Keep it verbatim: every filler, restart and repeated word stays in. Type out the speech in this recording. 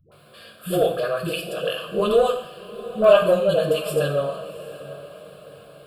Fåglarna kvittrade, och då bara kom den här texten och